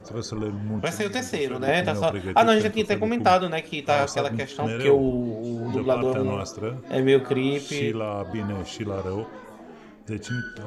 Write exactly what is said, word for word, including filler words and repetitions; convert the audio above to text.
Vai ser, vai ser o terceiro, né? Tá só... Ah, não, a gente já tinha até comentado, né? Que tá aquela questão que o, o dublador é meio creepy.